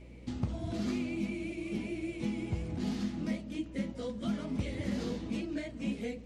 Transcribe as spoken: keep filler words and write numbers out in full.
Me quité todos los miedos y me dije